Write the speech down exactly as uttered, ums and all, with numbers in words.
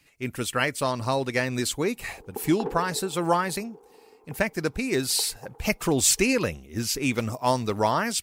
Interest rates on hold again this week, but fuel prices are rising. In fact, it appears petrol stealing is even on the rise.